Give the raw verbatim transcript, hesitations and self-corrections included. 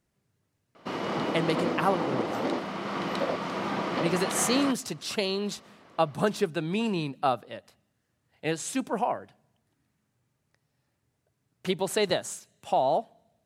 and make an allegory of it. Because it seems to change a bunch of the meaning of it. And it's super hard. People say this, Paul,